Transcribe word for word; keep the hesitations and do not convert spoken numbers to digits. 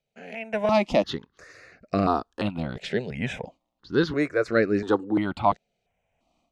kind of eye-catching. Uh, and they're extremely useful. So this week, that's right, ladies and gentlemen, we are talking